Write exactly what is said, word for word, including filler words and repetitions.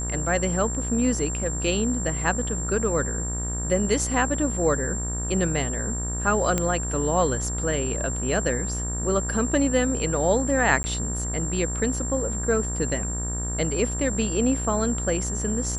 and by the help of music have gained the habit of good order, then this habit of order, in a manner, how unlike the lawless play of the others, will accompany them in all their actions and be a principle of growth to them. And if there be any fallen places in the